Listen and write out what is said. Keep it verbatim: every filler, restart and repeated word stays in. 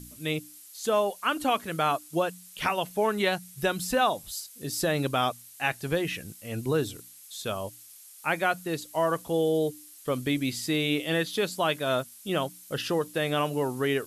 So I'm talking about what California themselves is saying about Activision and Blizzard. So I got this article from B B C, and it's just like a, you know, a short thing, and I'm going to read it